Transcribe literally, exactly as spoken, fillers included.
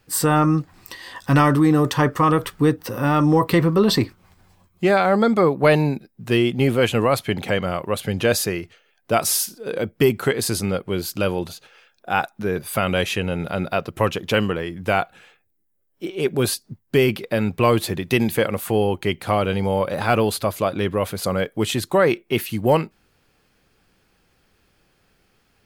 It's um, an Arduino type product with uh, more capability. Yeah, I remember when the new version of Raspbian came out, Raspbian Jessie, that's a big criticism that was leveled at the foundation and, and at the project generally, that it was big and bloated. It didn't fit on a four gig card anymore. It had all stuff like LibreOffice on it, which is great if you want